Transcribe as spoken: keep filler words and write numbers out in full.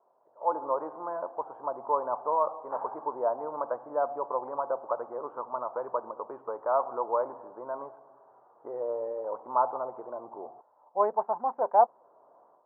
Όλοι γνωρίζουμε πόσο σημαντικό είναι αυτό την εποχή που διανύουμε, με τα χίλια δύο προβλήματα που κατά καιρούς έχουμε αναφέρει που αντιμετωπίζει το ΕΚΑΒ λόγω έλλειψης δύναμης και οχημάτων αλλά και δυναμικού. Ο υποσταθμός του ΕΚΑΒ